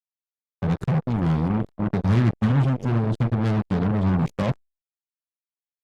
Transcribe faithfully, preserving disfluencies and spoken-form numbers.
En dat gaat niet meer. Je moet met het hele team zitten met de management en dat is een stap.